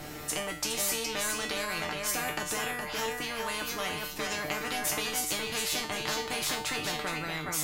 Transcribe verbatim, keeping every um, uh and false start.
in the D C, Maryland area start a better, healthier way of life through their evidence-based inpatient and outpatient treatment programs.